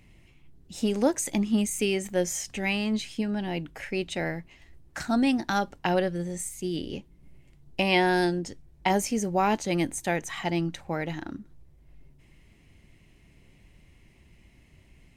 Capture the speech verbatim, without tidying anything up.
He looks and he sees this strange humanoid creature coming up out of the sea. And as he's watching, it starts heading toward him.